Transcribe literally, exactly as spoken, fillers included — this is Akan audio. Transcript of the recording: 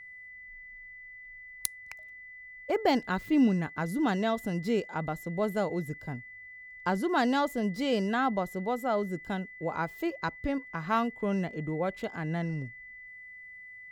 Eben afe mu na Azumah Nelson gyee abasobɔdze a odzi kan. Azumah Nelson gyee n'abasobɔdze a odzi kan wɔ afe apem ahankron na eduowɔtwe anan mu.